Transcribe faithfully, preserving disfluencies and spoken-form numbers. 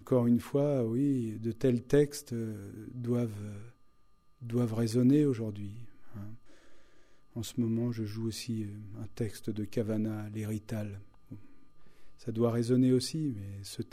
Encore une fois, oui, de tels textes doivent, doivent résonner aujourd'hui. Hein. En ce moment, je joue aussi un texte de Cavana, l'Hérital. Ça doit résonner aussi, mais ce